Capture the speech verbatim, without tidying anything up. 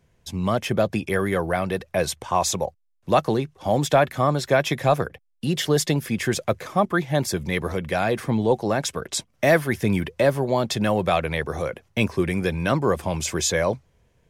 as much about the area around it as possible. Luckily, Homes dot com has got you covered. Each listing features a comprehensive neighborhood guide from local experts. Everything you'd ever want to know about a neighborhood, including the number of homes for sale,